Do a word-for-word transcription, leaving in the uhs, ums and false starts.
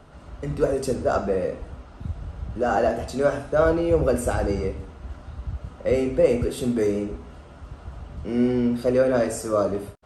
انت وحده كذابه. لا لا تحكي لي واحد ثاني ومغلسه علي. اي مبين كل شي مبين. امم خلي وين هاي السوالف.